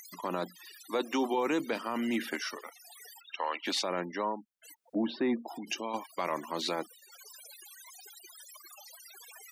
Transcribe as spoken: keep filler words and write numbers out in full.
کند و دوباره به هم می‌فشرد تا آنکه سرانجام بوسه کوتاه بر آنها زد.